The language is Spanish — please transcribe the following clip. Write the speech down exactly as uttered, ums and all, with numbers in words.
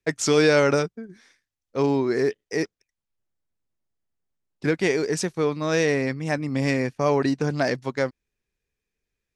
Exodia, ¿verdad? Uh, eh, eh, creo que ese fue uno de mis animes favoritos en la época.